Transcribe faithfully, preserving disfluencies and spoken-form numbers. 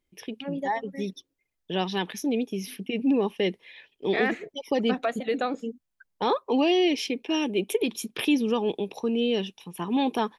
trucs Ah oui, d'accord, ouais. basiques. Genre, j'ai l'impression, limite, ils se foutaient de nous, en fait. On, on Ah, faisait des fois des pour passer le temps. petits... Hein? Ouais, je sais pas, des, tu sais, des petites prises où, genre, on, on prenait... euh, Enfin, ça remonte, hein.